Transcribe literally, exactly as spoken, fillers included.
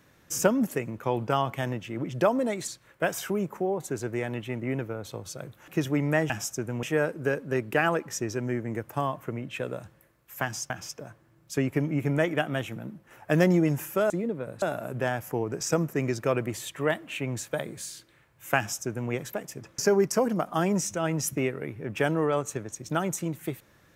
something called dark energy, which dominates about three quarters of the energy in the universe or so, because we measure faster than we measure that the galaxies are moving apart from each other fast, faster. So you can, you can make that measurement, and then you infer the universe, uh, therefore, that something has got to be stretching space faster than we expected. So we're talking about Einstein's theory of general relativity. It's nineteen fifty.